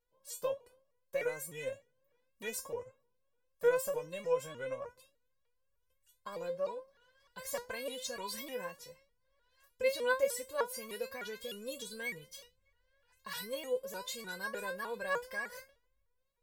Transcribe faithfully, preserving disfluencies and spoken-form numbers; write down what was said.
Stop. Teraz nie. Neskôr. Teraz sa vám nemôžem venovať. Alebo, ak sa pre niečo rozhneváte, pričom na tej situácii nedokážete nič zmeniť a hnev začína naberať na obrátkach,